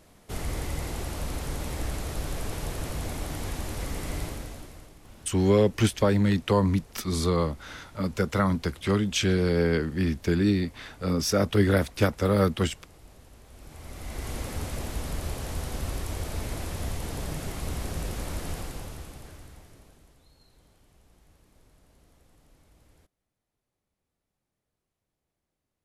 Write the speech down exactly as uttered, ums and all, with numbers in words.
Плюс това има и този мит за театралните актьори, че, видите ли, сега той играе в театъра, той ще...